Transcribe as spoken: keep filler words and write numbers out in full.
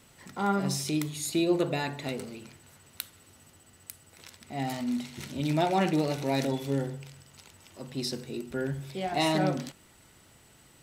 Um, uh, see, seal the bag tightly. And and you might want to do it like right over a piece of paper. Yeah. And so